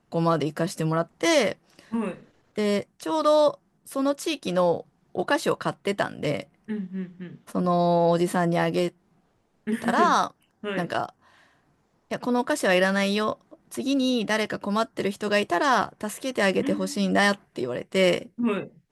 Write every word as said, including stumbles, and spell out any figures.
こまで行かしてもらって、はい。で、ちょうどその地域のお菓子を買ってたんで、うんうんそのおじさんにあげうん。たら、はい。なんか、いや、このお菓子はいらないよ。次に誰か困ってる人がいたら助けてあげてほしいんだよって言われて、はい。